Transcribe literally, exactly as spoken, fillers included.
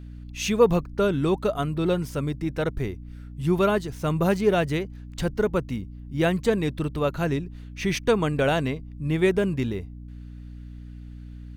शिवभक्त लोक आंदोलन समितीतर्फे युवराज संभाजीराजे छत्रपती यांच्या नेतृत्वाखालील शिष्टमंडळाने निवेदन दिले.